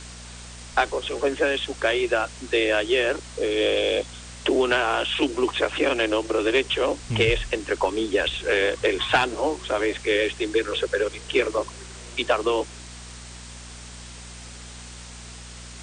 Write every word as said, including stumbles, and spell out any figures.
a consecuencia de su caída de ayer, eh, tuvo una subluxación en hombro derecho, que es, entre comillas, eh, el sano. Sabéis que este invierno se operó el izquierdo y tardó